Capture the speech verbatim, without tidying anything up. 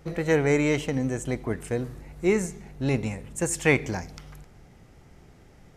temperature variation in this liquid film is linear, it is a straight line.